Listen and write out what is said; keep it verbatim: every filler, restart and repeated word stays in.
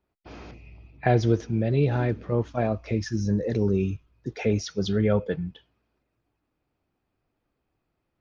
As with many high-profile cases in Italy, the case was reopened.